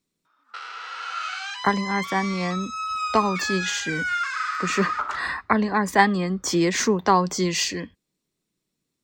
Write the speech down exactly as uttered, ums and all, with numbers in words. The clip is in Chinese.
二零二三年倒计时，不是，二零二三年结束倒计时。